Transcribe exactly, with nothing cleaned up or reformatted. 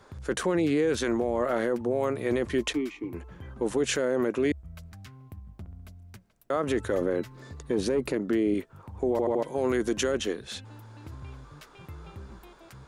For twenty years and more, I have borne an imputation, of which I am at least the object of it, as they can be who are only the judges.